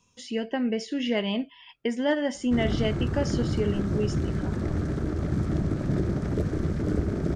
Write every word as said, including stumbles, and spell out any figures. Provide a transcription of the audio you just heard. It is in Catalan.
noció també suggerent és la de cinegètica sociolingüística.